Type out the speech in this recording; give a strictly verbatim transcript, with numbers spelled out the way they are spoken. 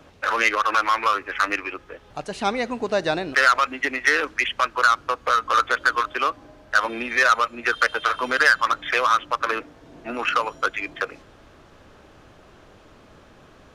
এবং এই ঘটনায় মামলা হয়েছে স্বামীর বিরুদ্ধে। আচ্ছা, স্বামী এখন কোথায় জানেন? আবার নিজে নিজে বিষ পান করে আত্মহত্যা করার চেষ্টা করছিল এবং নিজে আবার নিজের পেটে চাকু মেরে এখন সেও হাসপাতালে মুমূর্ষু অবস্থায় চিকিৎসাধীন।